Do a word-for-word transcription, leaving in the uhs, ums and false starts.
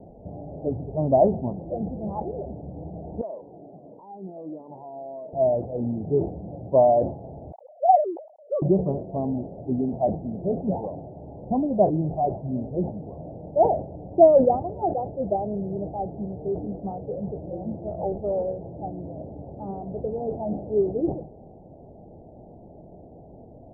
Thank you for coming by this morning. Thank you for having me. So, I know Yamaha as a musician, but different from the Unified Communications world. Tell me about Unified Communications world. Sure. So, Yamaha has actually been in the Unified Communications market in Japan for over ten years. Um, but the really kind of really